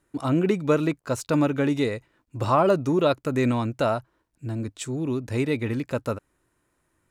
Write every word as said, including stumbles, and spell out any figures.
ಅಂಗ್ಡಿಗ್ ಬರ್ಲಿಕ್ ಕಸ್ಟಮರ್ಗಳಿಗೆ ಭಾಳ ದೂರ್ ಆಗ್ತದೇನೋ ಅಂತ ನಂಗ್ ಚೂರು ಧೈರ್ಯಗೆಡಲಿಕತ್ತದ.